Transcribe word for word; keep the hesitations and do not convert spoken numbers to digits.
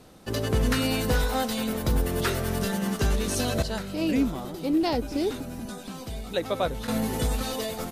என்னாச்சு? இல்ல இப்ப பாரு.